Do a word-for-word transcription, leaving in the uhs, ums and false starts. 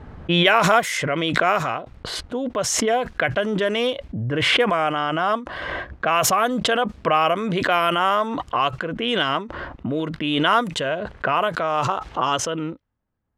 याः श्रमिकाः स्तूपस्य कटञ्जने दृश्यमानानां कासाञ्चन प्रारम्भिकानाम् आकृतीनां मूर्तीनां च कारकाः आसन्।